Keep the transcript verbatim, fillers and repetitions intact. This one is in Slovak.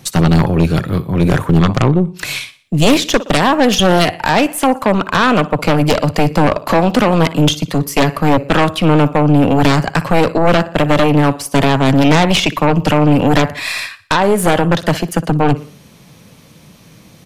staveného oligar- oligarchu. Nemám pravdu? Vieš čo, práve, že aj celkom áno, pokiaľ ide o tieto kontrolné inštitúcie, ako je protimonopolný úrad, ako je úrad pre verejné obstarávanie, najvyšší kontrolný úrad, aj za Roberta Fica to boli